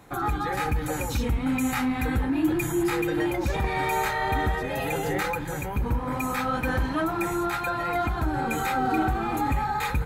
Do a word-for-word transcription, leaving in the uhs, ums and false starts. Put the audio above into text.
Jamming, jamming for the Lord.